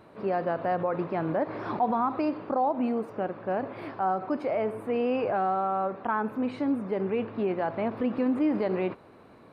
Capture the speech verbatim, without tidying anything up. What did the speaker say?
किया जाता है बॉडी के अंदर, और वहाँ पे एक प्रॉब यूज़ कर कर आ, कुछ ऐसे ट्रांसमिशंस जनरेट किए जाते हैं, फ्रीक्वेंसीज जनरेट